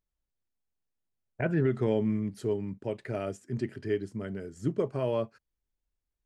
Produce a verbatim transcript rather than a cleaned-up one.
Herzlich willkommen zum Podcast Integrität ist meine Superpower.